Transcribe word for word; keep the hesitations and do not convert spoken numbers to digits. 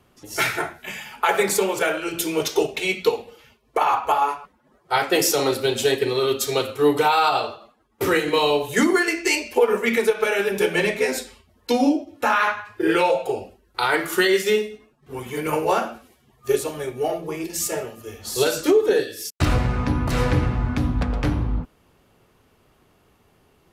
I think someone's had a little too much coquito, Papa. I think someone's been drinking a little too much Brugal, Primo. You really think Puerto Ricans are better than Dominicans? Tú ta loco. I'm crazy? Well, you know what? There's only one way to settle this. Let's do this.